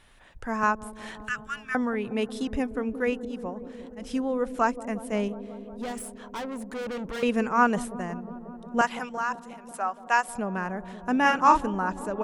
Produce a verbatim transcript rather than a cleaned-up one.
Perhaps that one memory may keep him from great evil, and he will reflect and say, "Yes, I was good and brave and honest then." Let him laugh to himself, that's no matter. A man often laughs at what